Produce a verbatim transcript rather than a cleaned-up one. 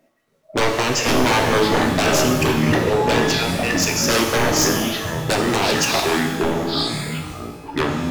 老闆請我去黃大仙中意我嘅餐廳食西多士，飲奶茶。